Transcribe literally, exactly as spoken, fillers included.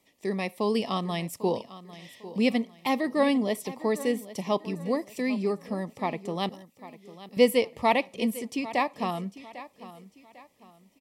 through my Foley Online School. We have an ever-growing list of courses to help you work through your current product dilemma. Visit product institute dot com